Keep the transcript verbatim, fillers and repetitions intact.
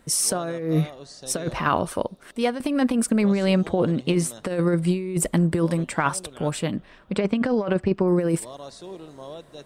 so, so powerful. The other thing that I think is going to be really important is the reviews and building trust portion, which I think a lot of people really